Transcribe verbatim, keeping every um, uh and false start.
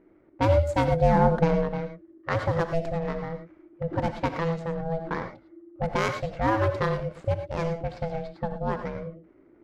Thanks, I'm a dear old grandmother. I shall help you to remember, and put a check on this unruly part. With that, she drew out her tongue and snipped the end with her scissors till the blood ran.